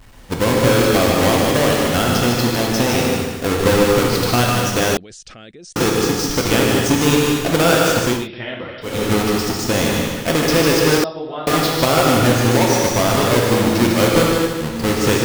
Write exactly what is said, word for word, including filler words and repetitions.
The Broncos are one point, nineteen to nineteen. The Gold Coast Titans down the West Tigers. Again, Sydney and the Knights defeating Canberra twenty-four to sixteen. And in tennis, number one, Barty has lost the final Open Open.